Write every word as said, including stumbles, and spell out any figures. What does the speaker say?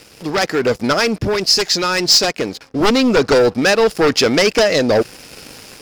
record of nine point six nine seconds, winning the gold medal for Jamaica in the